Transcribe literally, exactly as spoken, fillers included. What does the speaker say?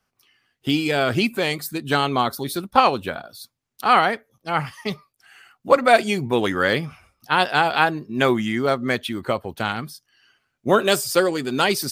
He uh, he thinks that Jon Moxley should apologize. All right. All right. What about you, Bully Ray? I, I, I know you. I've met you a couple of times. Weren't necessarily the nicest